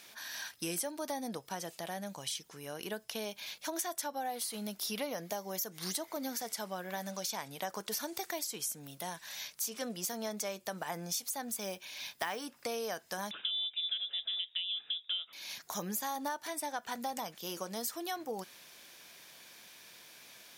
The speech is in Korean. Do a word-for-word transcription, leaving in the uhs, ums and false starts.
예전보다는 높아졌다라는 것이고요. 이렇게 형사처벌할 수 있는 길을 연다고 해서 무조건 형사처벌을 하는 것이 아니라 그것도 선택할 수 있습니다. 지금 미성년자에 있던 만 십삼 세 나이대의 어떤 검사나 판사가 판단하기에 이거는 소년보호